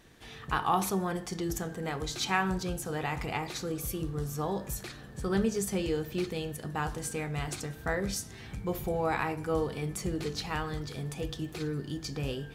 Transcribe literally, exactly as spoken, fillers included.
I also wanted to do something that was challenging so that I could actually see results. So let me just tell you a few things about the Stairmaster first before I go into the challenge and take you through each day